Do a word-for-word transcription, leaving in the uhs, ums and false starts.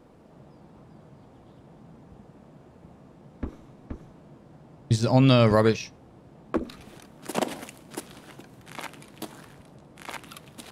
He's on the rubbish.